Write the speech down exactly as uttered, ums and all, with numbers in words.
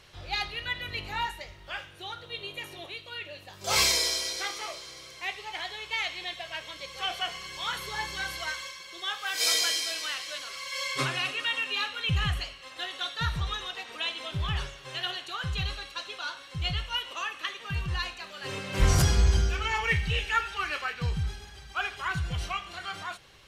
এগ্রিমেন্টে লেখা আছে যো তুমি নিজে সহি কৰি থৈছা চল চল এডভোকেট হাজৰিকা এগ্রিমেন্ট পেপাৰখন দেখো চল চল অ সোৱা সোৱা সোৱা তোমাৰ পৰা সম্পাদি কৰি মই একোৱে নলওঁ আৰু এগ্রিমেন্টে দিয়া বুলি লেখা আছে যদি টকা সময় মতে ঘূৰাই দিব নোৱাৰা তেনেহলে য'ত যেনেকৈ থাকিবা তেনেকৈ ঘৰ খালি কৰি ওলাই যাব লাগিব। তুমি আপুনি কি কাম কৰিলে বাইদেউ? আরে পাঁচ বছৰ থাকে পাঁচ